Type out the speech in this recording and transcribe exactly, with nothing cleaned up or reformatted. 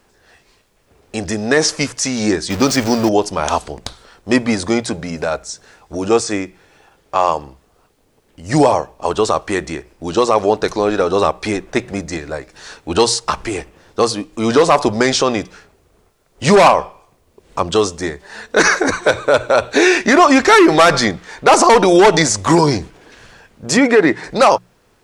in the next fifty years, you don't even know what might happen. Maybe it's going to be that we'll just say, um, you are, I'll just appear there. We'll just have one technology that will just appear, take me there. Like, we'll just appear. Just, you just have to mention it. You are, I'm just there. You know, you can't imagine. That's how the world is growing. Do you get it? Now,